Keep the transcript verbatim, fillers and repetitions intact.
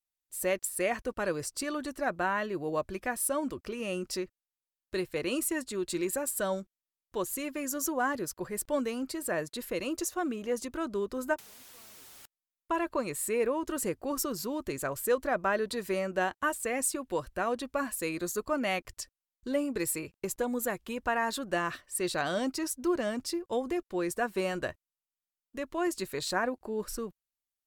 Sete certo para o estilo de trabalho ou aplicação do cliente. Preferências de utilização. Possíveis usuários correspondentes às diferentes famílias de produtos da... Para conhecer outros recursos úteis ao seu trabalho de venda, acesse o portal de parceiros do Connect. Lembre-se, estamos aqui para ajudar, seja antes, durante ou depois da venda. Depois de fechar o curso,